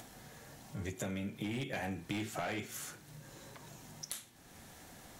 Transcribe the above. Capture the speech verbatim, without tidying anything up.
vitamin E and B five.